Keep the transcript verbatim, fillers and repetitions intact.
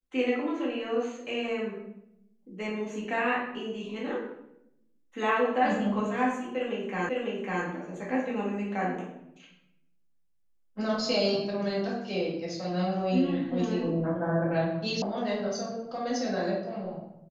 Tiene como sonidos, em, de música indígena, flautas y Ujú. cosas así, pero me encanta, o sea, esa canción a mí me encanta. No, sí, hay instrumentos que, que suenan muy, muy Ujú. lindos, la verdad. Y son comunes, no son convencionales como